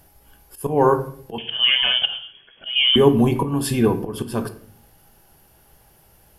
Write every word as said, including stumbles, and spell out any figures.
Thor volvió muy conocido por sus actuaciones